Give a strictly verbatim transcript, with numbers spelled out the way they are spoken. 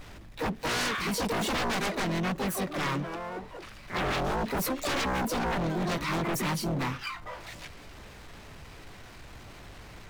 그때 다시 도시로 가겠다면 어땠을까? 아마는 그 속죄하는 질문을 입에 달고 사신다.